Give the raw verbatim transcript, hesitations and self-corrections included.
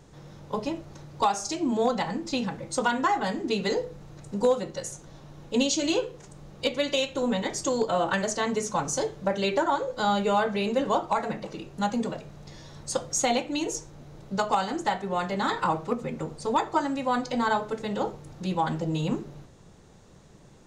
okay, costing more than three hundred. So one by one we will go with this. Initially it will take two minutes to uh, understand this concept, but later on uh, your brain will work automatically, nothing to worry. So select means the columns that we want in our output window. So what column we want in our output window? We want the name,